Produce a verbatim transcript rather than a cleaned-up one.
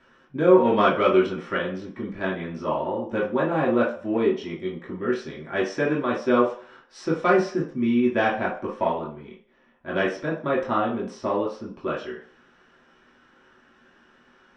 Know, O my brothers and friends and companions all, that when I left voyaging and commercing, I said in myself, Sufficeth me that hath befallen me, and I spent my time in solace and pleasure.